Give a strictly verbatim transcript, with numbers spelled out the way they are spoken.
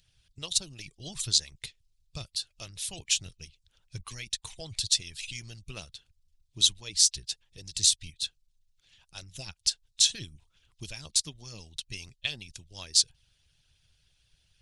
Not only all for zinc, but, unfortunately, a great quantity of human blood was wasted in the dispute, and that, too, without the world being any the wiser.